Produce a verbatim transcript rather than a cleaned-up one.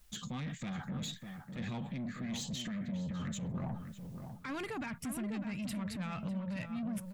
client factors to help increase the strength and endurance overall. I want to go back to something that you talked about a little bit. You were